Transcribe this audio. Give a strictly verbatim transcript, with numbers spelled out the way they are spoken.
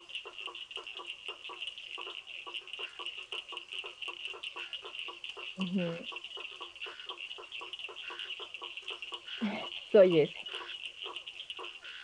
Ujú. Soy ese.